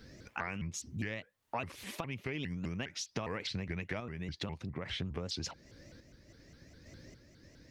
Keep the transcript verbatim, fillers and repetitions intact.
And yeah, I have a funny feeling the next direction they're going to go in is Jonathan Gresham versus